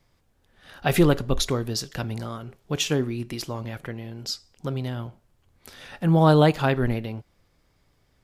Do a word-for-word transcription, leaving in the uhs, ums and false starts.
I feel like a bookstore visit coming on. What should I read these long afternoons? Let me know. And while I like hibernating,